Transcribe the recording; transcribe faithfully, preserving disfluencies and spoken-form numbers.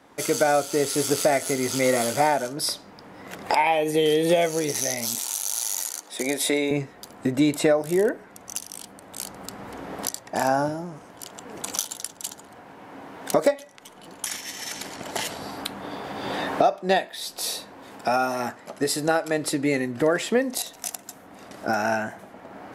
About this is the fact that he's made out of atoms, as is everything. So you can see the detail here. Uh, okay. Up next, uh, this is not meant to be an endorsement. Uh,